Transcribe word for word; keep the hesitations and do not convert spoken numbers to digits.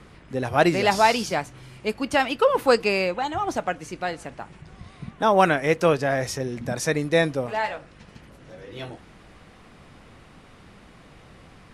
De las varillas. De las varillas. Escúchame, ¿y cómo fue que, bueno, vamos a participar del certamen? No, bueno, esto ya es el tercer intento. Claro. Deberíamos